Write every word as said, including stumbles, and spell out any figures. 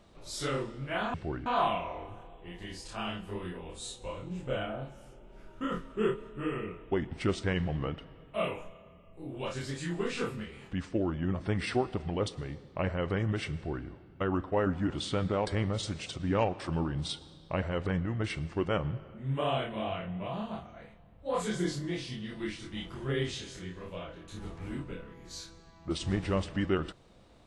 So now, for you. now it is time for your sponge bath. Wait just a moment. Oh, what is it you wish of me? Before you nothing short of molest me, I have a mission for you. I require you to send out a message to the Ultramarines. I have a new mission for them. My, my, my. What is this mission you wish to be graciously provided to the Blueberries? This may just be their